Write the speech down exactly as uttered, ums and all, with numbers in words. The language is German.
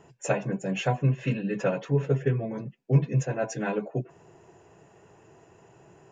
zeichnet sein Schaffen viele Literaturverfilmungen und internationale Koproduktionen